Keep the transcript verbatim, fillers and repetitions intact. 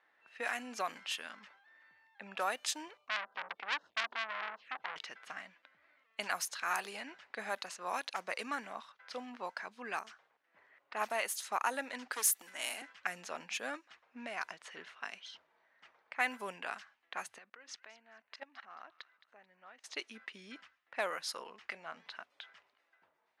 für einen Sonnenschirm. Im Deutschen veraltet sein. In Australien gehört das Wort aber immer noch zum Vokabular. Dabei ist vor allem in Küstennähe ein Sonnenschirm mehr als hilfreich. Kein Wunder, dass der Brisbaner Tim Hart seine neueste E P Parasol genannt hat.